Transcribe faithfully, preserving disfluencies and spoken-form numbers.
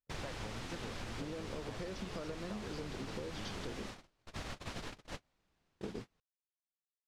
Wir im Europäischen Parlament sind enttäuscht.